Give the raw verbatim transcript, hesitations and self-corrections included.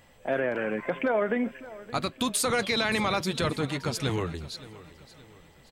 अरे अरे अरे कसले होर्डिंग? आता तूच सगळं केलं आणि मलाच विचारतोय की कसले होर्डिंग?